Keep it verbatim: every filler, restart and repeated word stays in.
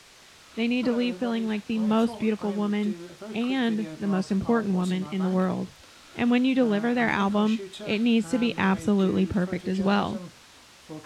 They need to leave feeling like the most beautiful woman and the most important woman in the world. And when you deliver their album, it needs to be absolutely perfect as well.